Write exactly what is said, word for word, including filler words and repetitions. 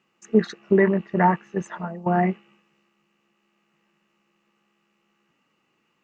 Safe limited access highway.